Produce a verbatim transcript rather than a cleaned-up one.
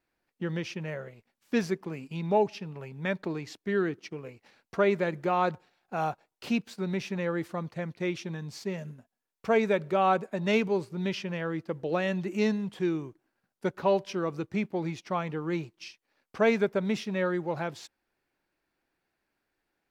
your missionary, physically, emotionally, mentally, spiritually. Pray that God uh, keeps the missionary from temptation and sin. Pray that God enables the missionary to blend into the culture of the people he's trying to reach. Pray that the missionary will have